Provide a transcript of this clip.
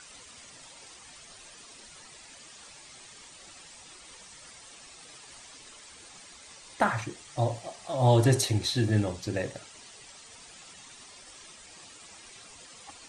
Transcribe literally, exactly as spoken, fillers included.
大学哦哦，在寝室那种之类的。